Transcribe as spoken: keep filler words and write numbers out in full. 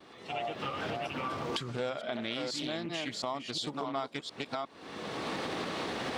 To her amazement, she found the supermarket pickup